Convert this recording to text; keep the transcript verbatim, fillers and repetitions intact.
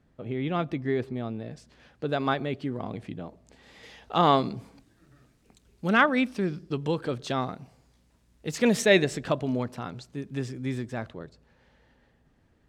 here. You don't have to agree with me on this, but that might make you wrong if you don't. Um, when I read through the book of John, it's going to say this a couple more times, th- this, these exact words.